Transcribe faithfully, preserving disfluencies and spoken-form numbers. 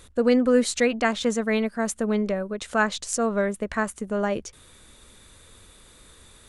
The wind blew straight dashes of rain across the window, which flashed silver as they passed through the light.